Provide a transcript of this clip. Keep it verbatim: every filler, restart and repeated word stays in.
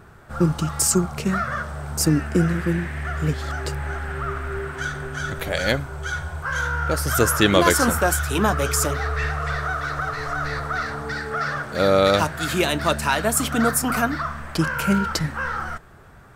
und die Zukehr zum inneren Licht. Okay. Lass uns das Thema Lass wechseln. Lass uns das Thema wechseln. Äh. Habt ihr hier ein Portal, das ich benutzen kann? Die Kälte